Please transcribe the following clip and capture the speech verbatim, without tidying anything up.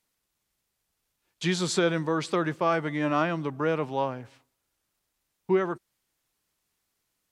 Jesus said in verse thirty-five again, I am the bread of life. Whoever